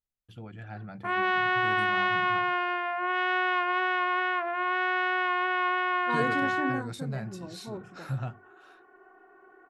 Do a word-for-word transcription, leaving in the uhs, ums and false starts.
就是我觉得还是蛮推荐的，这个地方很漂亮。对对对，还有个圣诞集市。